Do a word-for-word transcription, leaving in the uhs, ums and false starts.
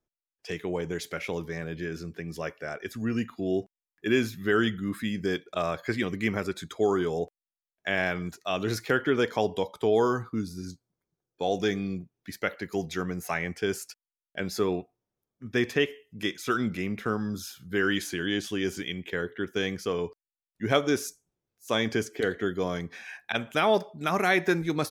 take away their special advantages and things like that. It's really cool. It is very goofy that, uh, because, you know, the game has a tutorial, and uh, there's this character they call Doktor, who's this balding, bespectacled German scientist. And so they take ga- certain game terms very seriously as an in-character thing. So you have this scientist character going, and now, now, Raiden, you must